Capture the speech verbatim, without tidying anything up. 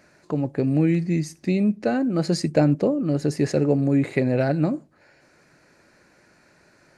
como que muy distinta, no sé si tanto, no sé si es algo muy general, ¿no?